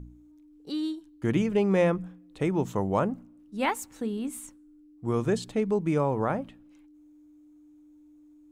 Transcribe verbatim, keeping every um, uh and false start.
E. Good evening, ma'am. Table for one? Yes, please. Will this table be all right?